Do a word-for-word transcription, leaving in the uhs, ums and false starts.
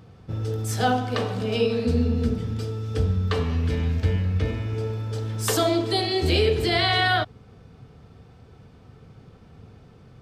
Talking something deep down.